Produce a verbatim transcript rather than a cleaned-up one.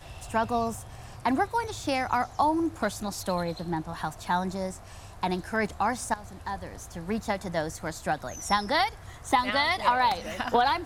struggles, and we're going to share our own personal stories of mental health challenges and encourage ourselves and others to reach out to those who are struggling. Sound good? Sound, Sound good? good? All right. What I'm